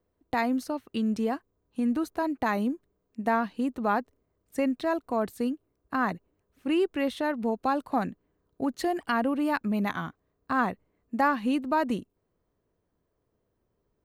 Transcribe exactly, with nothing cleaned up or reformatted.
Times of India, Hindustan time, the ᱦᱤᱛᱵᱟᱫ, central ᱠᱚᱨᱥᱤᱝ R free pressure Bhopal ᱠᱷᱚᱱ ᱩᱪᱷᱟᱹᱱ ᱟᱹᱨᱩ ᱨᱮᱭᱟᱜ ᱢᱮᱱᱟᱜᱼᱟ ᱟᱨ ᱫᱟ ᱦᱤᱛᱵᱟᱫᱤ